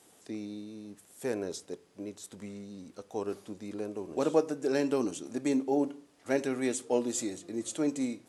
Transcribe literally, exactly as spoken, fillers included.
the fairness that needs to be accorded to the landowners. What about the, the landowners? They've been owed rent arrears all these years, and it's twenty